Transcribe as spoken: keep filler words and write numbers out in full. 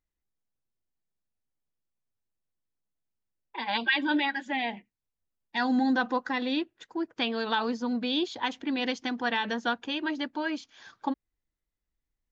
É, mais ou menos, é. É um mundo apocalíptico, tem lá os zumbis, as primeiras temporadas ok, mas depois